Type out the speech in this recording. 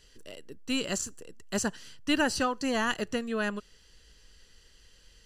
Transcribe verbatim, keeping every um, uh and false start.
Det, altså, altså, det der er sjovt, det er, at den jo er